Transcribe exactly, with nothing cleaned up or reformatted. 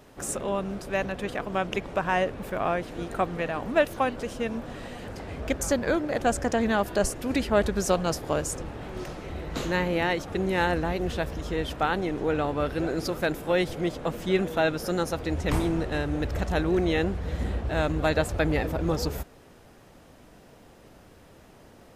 Und werden natürlich auch immer im Blick behalten für euch, wie kommen wir da umweltfreundlich hin. Gibt es denn irgendetwas, Katharina, auf das du dich heute besonders freust? Naja, ich bin ja leidenschaftliche Spanien-Urlauberin. Insofern freue ich mich auf jeden Fall besonders auf den Termin äh, mit Katalonien, ähm, weil das bei mir einfach immer so